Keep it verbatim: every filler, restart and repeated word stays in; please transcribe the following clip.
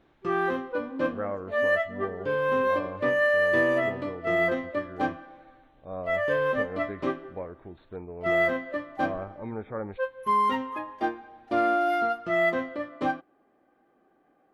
router slash world. Uh, uh, a big water cooled spindle in there. Uh, I'm gonna try to machine.